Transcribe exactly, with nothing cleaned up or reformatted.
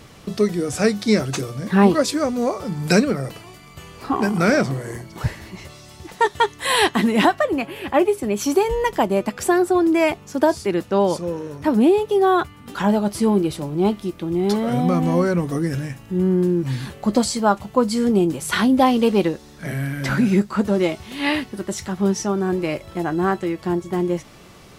時は最近あるけどね、はい、昔はもう何もなかった。な、なんやそれあのやっぱりねあれですよね、自然の中でたくさん遊んで育ってると多分免疫が体が強いんでしょうね、きっとね。まあまあ親のおかげでね。うん、うん、今年はここじゅうねんで最大レベル、えー、ということでちょっと私花粉症なんでやだなという感じなんです。